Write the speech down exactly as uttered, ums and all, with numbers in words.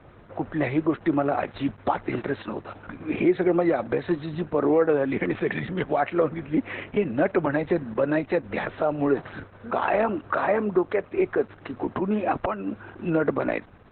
कुठल्याही गोष्टी मला अजिबात इंटरेस्ट नव्हता. हे सगळं माझी अभ्यासाची जी परवड झाली आणि सगळी मी वाट लावून घेतली हे नट बनायच्या बनायच्या ध्यासामुळेच. कायम कायम डोक्यात एकच की कुठूनही आपण नट बनायचं.